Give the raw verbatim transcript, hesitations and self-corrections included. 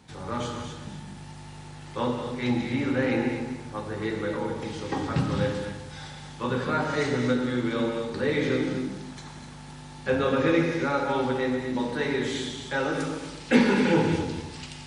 Verrassend. Want in die lijn had de Heer mij ooit iets op het hart gelegd, wat ik graag even met u wil lezen. En dan begin ik daarover in Mattheüs elf.